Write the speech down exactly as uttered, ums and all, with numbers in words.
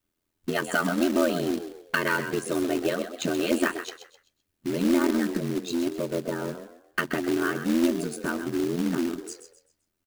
Ja sama nie bojím a rád by som vedel, čo je zač. Mlynár na to nič nepovedal a tak mladinec zostal v mlynu na noc.